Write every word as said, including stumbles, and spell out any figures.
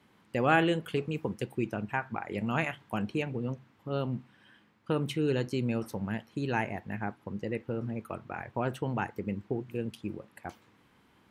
แต่ว่าเรื่องคลิปนี้ผมจะคุยตอนภาคบ่ายอย่างน้อยอ่ะก่อนเที่ยงผมต้องเพิ่มเพิ่มชื่อแล้ว Gmail ส่งมาที่ ไลน์ แอดนะครับผมจะได้เพิ่มให้ก่อนบ่ายเพราะว่าช่วงบ่ายจะเป็นพูดเรื่องคีย์เวิร์ดครับ